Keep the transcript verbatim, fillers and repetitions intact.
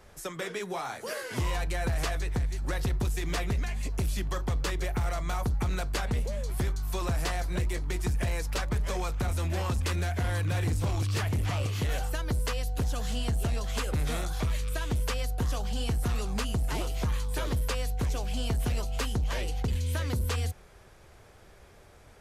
some baby why? Yeah, I gotta have it. Ratchet pussy magnet. If she burp a baby out her mouth, I'm not popping. Vip full of half naked bitches, ass clapping. Throw a thousand ones in the air, now these hoes jacking. Yeah. Simon says, put your hands on your hips. Mm-hmm. Simon says, put your hands on your knees. Ay. Simon says, put your hands on your feet. Ay. Simon says.